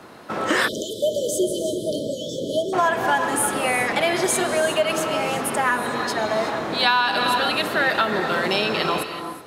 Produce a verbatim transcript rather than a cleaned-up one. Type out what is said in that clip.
I think our season went pretty well. We had a lot of fun this year, and it was just a really good experience to have with each other. Yeah, it was really good for um, learning and also